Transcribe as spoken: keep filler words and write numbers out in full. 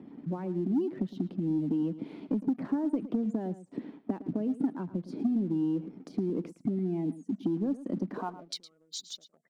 why we need Christian community is because it gives us that place and opportunity to experience Jesus and to come into a relationship with